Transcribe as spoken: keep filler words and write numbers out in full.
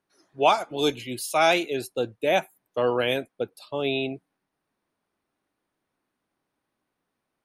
What would you say is the difference between